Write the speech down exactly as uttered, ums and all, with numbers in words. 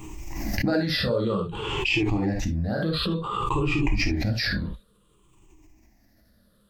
ولی شایان شکایتی نداشت و کارش رو تو شرکت شروع.